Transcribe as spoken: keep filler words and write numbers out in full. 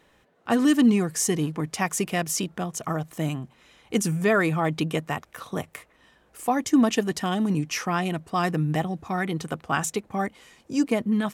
I live in New York City, where taxicab seatbelts are a thing. It's very hard to get that click. Far too much of the time when you try and apply the metal part into the plastic part, you get nothing.